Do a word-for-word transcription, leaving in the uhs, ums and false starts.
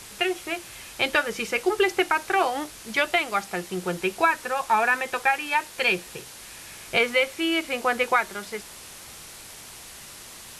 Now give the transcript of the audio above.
trece. Entonces, si se cumple este patrón, yo tengo hasta el cincuenta y cuatro, ahora me tocaría trece. Es decir, cincuenta y cuatro,